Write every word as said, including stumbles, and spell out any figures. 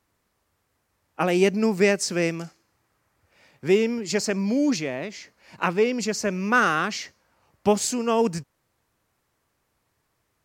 Ale jednu věc vím. Vím, že se můžeš a vím, že se máš posunout